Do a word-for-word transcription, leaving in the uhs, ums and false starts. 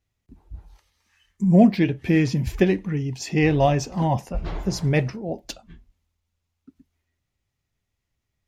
Mordred appears in Philip Reeve's Here Lies Arthur as Medrawt.